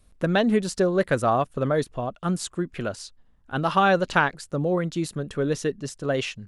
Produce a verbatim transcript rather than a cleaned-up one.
The men who distill liquors are, for the most part, unscrupulous, and the higher the tax, the more inducement to illicit distillation.